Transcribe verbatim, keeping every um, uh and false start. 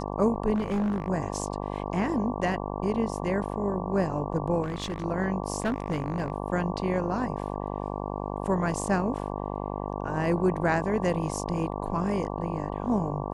open in the west, and that it is therefore well the boy should learn something of frontier life. For myself, I would rather that he stayed quietly at home